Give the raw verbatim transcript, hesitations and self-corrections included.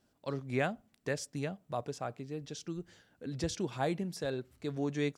और गया टेस्ट दिया, वापस आके just to just to hide himself कि वो जो एक